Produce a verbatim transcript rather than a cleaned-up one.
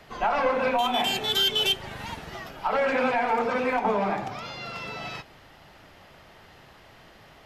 யாராவது ஒருத்தருக்கு வாங்க, அளவு எடுக்கிறதா யாரும் ஒருத்தர் போதுவாங்க.